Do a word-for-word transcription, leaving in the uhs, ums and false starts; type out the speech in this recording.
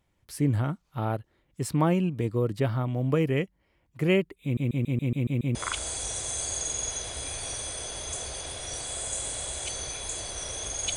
ᱥᱤᱱᱦᱟ ᱟᱨ ᱤᱥᱢᱟᱭᱤᱞ ᱵᱮᱜᱚᱨ, ᱡᱟᱦᱟᱸ ᱢᱩᱢᱵᱟᱭ ᱨᱮ ᱜᱨᱮᱴ ᱤᱱᱰᱤᱭᱟᱱ